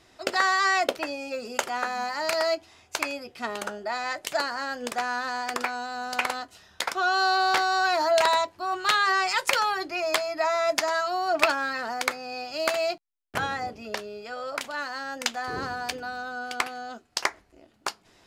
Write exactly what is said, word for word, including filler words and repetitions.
가티가 실칸다 짠다나 허라고 마야 초리라 자우바니 아리요 반다나